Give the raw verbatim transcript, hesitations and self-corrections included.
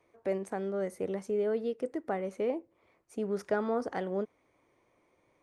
pensando decirle así de: "Oye, ¿qué te parece si buscamos algún"